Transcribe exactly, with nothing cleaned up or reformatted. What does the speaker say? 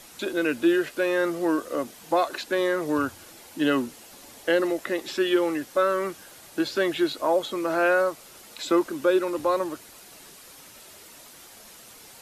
Sitting in a deer stand, where a box stand where, you know, animal can't see you on your phone. This thing's just awesome to have. Soaking bait on the bottom of